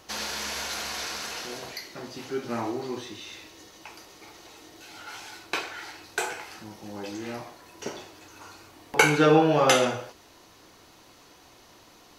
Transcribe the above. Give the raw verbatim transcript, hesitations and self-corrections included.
Un petit peu de vin rouge aussi. Donc on va dire. Nous avons euh,